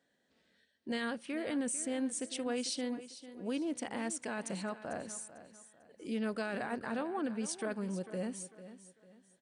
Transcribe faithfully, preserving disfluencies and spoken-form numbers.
Now, if you're in a sin situation, we need to ask God to help us. You know, God, I, I don't want to be struggling with this.